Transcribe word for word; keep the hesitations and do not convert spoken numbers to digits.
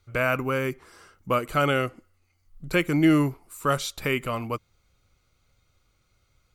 bad way, but kind of take a new, fresh take on what